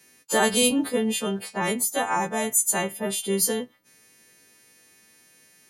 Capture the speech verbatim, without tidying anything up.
Dagegen können schon kleinste Arbeitszeitverstöße